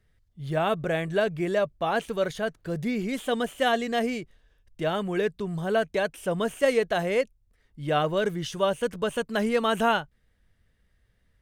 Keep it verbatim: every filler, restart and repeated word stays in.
या ब्रँडला गेल्या पाच वर्षात कधीही समस्या आली नाही, त्यामुळे तुम्हाला त्यात समस्या येत आहेत यावर विश्वासच बसत नाहीये माझा.